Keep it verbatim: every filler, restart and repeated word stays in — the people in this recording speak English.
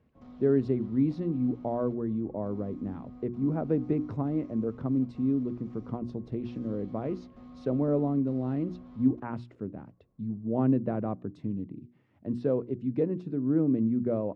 There is a reason you are where you are right now. If you have a big client and they're coming to you looking for consultation or advice, somewhere along the lines, you asked for that. You wanted that opportunity. And so if you get into the room and you go,